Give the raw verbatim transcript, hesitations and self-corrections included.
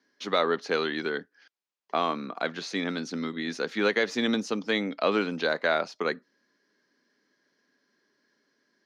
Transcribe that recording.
about Rip Taylor either. Um, I've just seen him in some movies. I feel like I've seen him in something other than Jackass, but I